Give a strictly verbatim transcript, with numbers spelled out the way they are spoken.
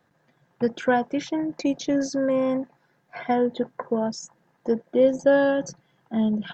The tradition teaches men how to cross the desert and